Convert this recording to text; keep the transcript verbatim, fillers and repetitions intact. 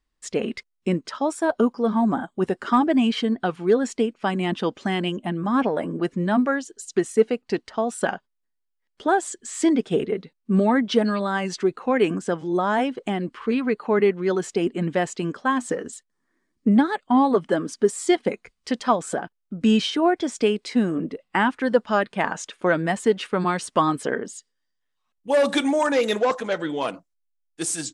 estate in Tulsa, Oklahoma, with a combination of real estate financial planning and modeling with numbers specific to Tulsa, plus syndicated, more generalized recordings of live and pre-recorded real estate investing classes, not all of them specific to Tulsa. Be sure to stay tuned after the podcast for a message from our sponsors. Well, good morning and welcome, everyone. This is